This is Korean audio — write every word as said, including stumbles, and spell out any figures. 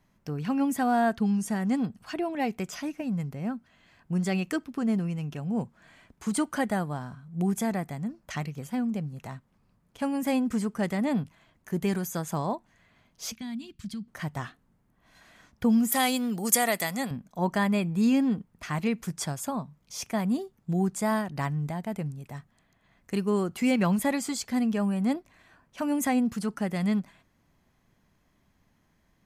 또 형용사와 동사는 활용을 할 때 차이가 있는데요. 문장의 끝부분에 놓이는 경우 부족하다와 모자라다는 다르게 사용됩니다. 형용사인 부족하다는 그대로 써서 시간이 부족하다. 동사인 모자라다는 어간에 니은 다를 붙여서 시간이 모자란다가 됩니다. 그리고 뒤에 명사를 수식하는 경우에는 형용사인 부족하다는